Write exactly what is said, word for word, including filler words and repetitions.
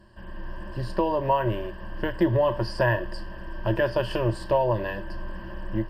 You stole the money. fifty-one percent. I guess I should have stolen it. You